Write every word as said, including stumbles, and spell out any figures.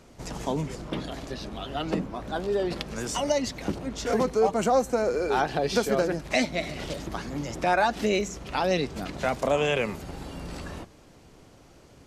Falun. Макарни, макарни да виж. Алешка, чё? Вот, пожалуйста, до свидания. Не старайтесь. Проверить надо. Сейчас проверим.